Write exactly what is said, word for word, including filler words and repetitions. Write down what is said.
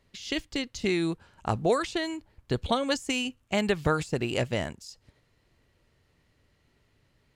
shifted to abortion, diplomacy, and diversity events.